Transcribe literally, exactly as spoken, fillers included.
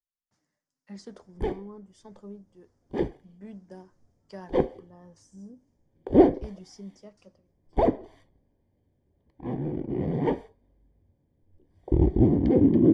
Elle se trouve non loin du centre-ville de Budakalazi et du cimetière catholique.